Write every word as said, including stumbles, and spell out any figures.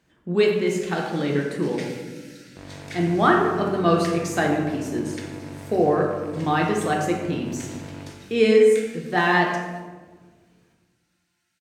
with this calculator tool. And one of the most exciting pieces for my dyslexic peeps is that